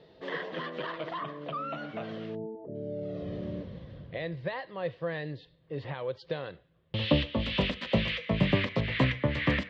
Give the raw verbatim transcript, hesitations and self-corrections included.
And that, my friends, is how it's done.